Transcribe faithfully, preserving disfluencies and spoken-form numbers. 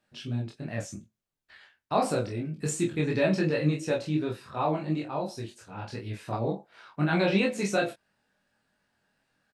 Management in Essen. Außerdem ist sie Präsidentin der Initiative Frauen in die Aufsichtsrate e V und engagiert sich seit